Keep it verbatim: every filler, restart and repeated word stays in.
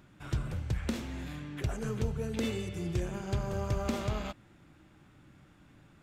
കനവുകൾ നീതി ഞാൻ